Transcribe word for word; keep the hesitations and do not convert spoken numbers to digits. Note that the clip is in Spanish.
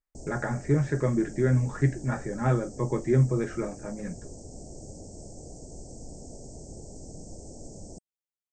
La canción se convirtió en un hit nacional al poco tiempo de su lanzamiento.